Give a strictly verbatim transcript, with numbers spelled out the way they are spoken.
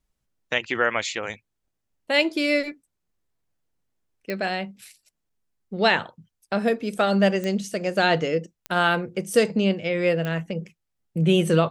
Thank you very much, Jillian. Thank you. Goodbye. Well, I hope you found that as interesting as I did. Um, it's certainly an area that I think needs a lot